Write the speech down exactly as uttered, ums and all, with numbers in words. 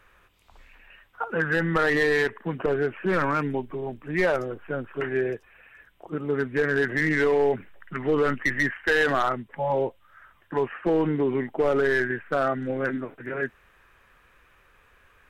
Mi sembra che appunto la situazione non è molto complicata, nel senso che quello che viene definito il voto antisistema è un po' lo sfondo sul quale si sta muovendo